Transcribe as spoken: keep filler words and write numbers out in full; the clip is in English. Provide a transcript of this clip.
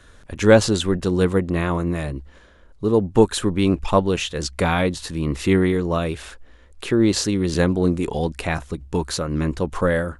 Addresses were delivered now and then. Little books were being published as guides to the inferior life, curiously resembling the old Catholic books on mental prayer.